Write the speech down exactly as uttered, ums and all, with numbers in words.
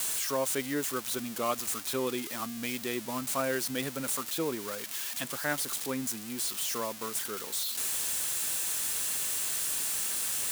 Straw figures representing gods of fertility on May Day bonfires may have been a fertility rite, and perhaps explains the use of straw birth girdles.